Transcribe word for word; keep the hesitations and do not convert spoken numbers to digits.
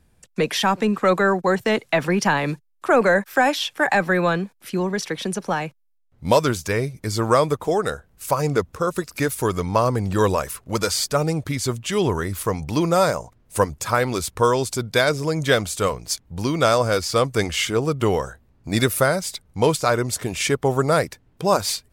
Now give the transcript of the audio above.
Make shopping Kroger worth it every time. Kroger, fresh for everyone. Fuel restrictions apply. Mother's Day is around the corner. Find the perfect gift for the mom in your life with a stunning piece of jewelry from Blue Nile. From timeless pearls to dazzling gemstones, Blue Nile has something she'll adore. Need it fast? Most items can ship overnight. Plus,